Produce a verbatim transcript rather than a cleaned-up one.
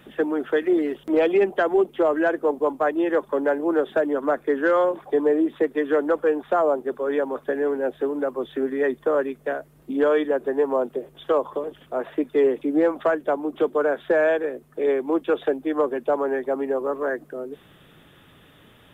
Soy muy feliz. Me alienta mucho hablar con compañeros con algunos años más que yo, que me dice que ellos no pensaban que podíamos tener una segunda posibilidad histórica y hoy la tenemos ante los ojos. Así que si bien falta mucho por hacer, eh, muchos sentimos que estamos en el camino correcto, ¿no?